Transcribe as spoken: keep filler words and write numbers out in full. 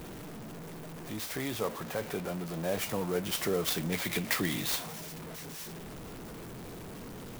These trees are protected under the National Register of Significant Trees.